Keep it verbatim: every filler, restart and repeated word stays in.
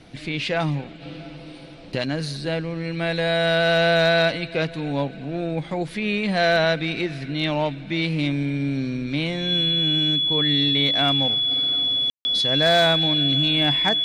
في شهر تنزل الملائكة والروح فيها بإذن ربهم من كل أمر سلام هي حتى